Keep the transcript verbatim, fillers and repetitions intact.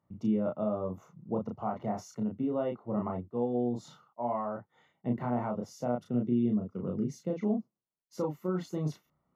idea of what the podcast is going to be like, what are my goals are, and kind of how the setup's going to be and like the release schedule. So first things